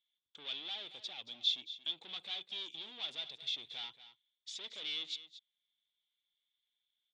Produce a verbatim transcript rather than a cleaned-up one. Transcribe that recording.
to wallahi ka ci abinci, in kuma ka ƙi yunwa za ta kashe ka. Sai kare ya ce